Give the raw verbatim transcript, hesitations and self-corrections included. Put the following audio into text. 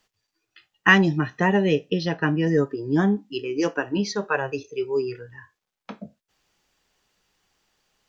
Años más tarde, ella cambió de opinión y le dio permiso para distribuirla.